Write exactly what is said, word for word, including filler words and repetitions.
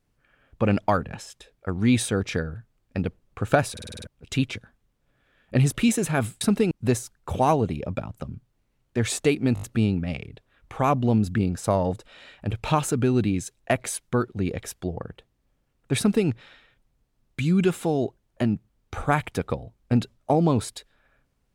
but an artist, a researcher, and a professor, a teacher. And his pieces have something, this quality about them. They're statements being made, problems being solved, and possibilities expertly explored. There's something beautiful and practical and almost